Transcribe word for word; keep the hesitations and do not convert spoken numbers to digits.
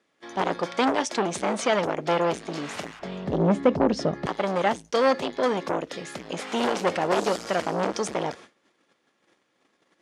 para que obtengas tu licencia de barbero estilista. En este curso aprenderás todo tipo de cortes, estilos de cabello, tratamientos de la